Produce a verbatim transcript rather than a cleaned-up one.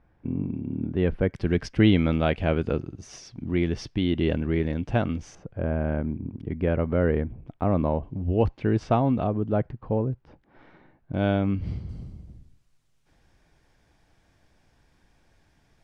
the effect to the extreme and like have it as really speedy and really intense, um, you get a very, I don't know, watery sound, I would like to call it. Um,